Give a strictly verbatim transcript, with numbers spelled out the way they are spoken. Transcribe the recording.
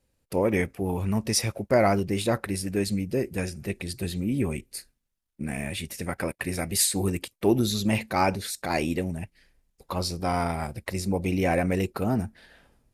Vitória por não ter se recuperado desde a crise de dois mil, e dez da, da crise de dois mil e oito, né? A gente teve aquela crise absurda que todos os mercados caíram, né? Por causa da, da crise imobiliária americana.